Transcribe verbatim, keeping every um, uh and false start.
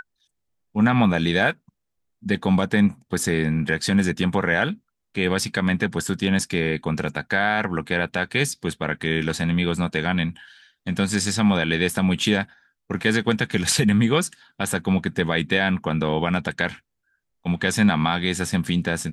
una modalidad de combate en, pues en reacciones de tiempo real, que básicamente pues tú tienes que contraatacar, bloquear ataques, pues para que los enemigos no te ganen. Entonces esa modalidad está muy chida, porque haz de cuenta que los enemigos hasta como que te baitean cuando van a atacar, como que hacen amagues, hacen fintas,